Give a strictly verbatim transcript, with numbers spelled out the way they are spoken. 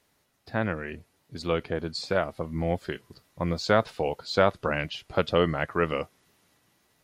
Tannery is located south of Moorefield on the South Fork South Branch Potomac River.